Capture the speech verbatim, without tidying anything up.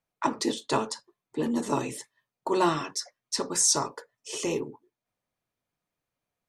awdurdod, blynyddoedd, gwlad, tywysog, lliw.